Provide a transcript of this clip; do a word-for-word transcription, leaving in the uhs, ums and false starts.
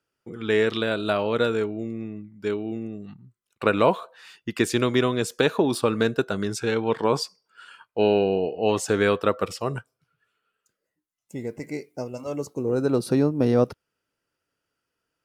leerle a la hora de un, de un reloj, y que si uno mira un espejo, usualmente también se ve borroso o, o se ve otra persona. Fíjate que hablando de los colores de los sueños me lleva a